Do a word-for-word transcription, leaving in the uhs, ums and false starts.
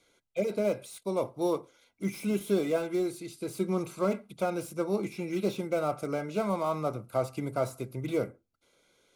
Evet, evet, psikolog bu üçlüsü, yani birisi işte Sigmund Freud, bir tanesi de bu, üçüncüyü de şimdi ben hatırlayamayacağım ama anladım. Kas, kimi kastettim biliyorum.